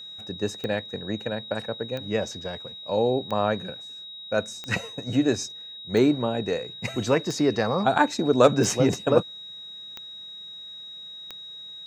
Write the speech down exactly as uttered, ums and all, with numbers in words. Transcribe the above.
have to disconnect and reconnect back up again? Yes, exactly. Oh my goodness. That's, you just made my day. Would you like to see a demo? I actually would love to see let's, a demo.